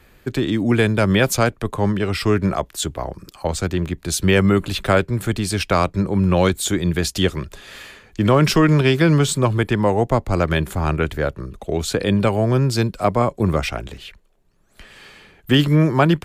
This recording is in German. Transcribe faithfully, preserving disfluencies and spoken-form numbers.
E U-Länder mehr Zeit bekommen, ihre Schulden abzubauen. Außerdem gibt es mehr Möglichkeiten für diese Staaten, um neu zu investieren. Die neuen Schuldenregeln müssen noch mit dem Europaparlament verhandelt werden. Große Änderungen sind aber unwahrscheinlich. Wegen Manipulation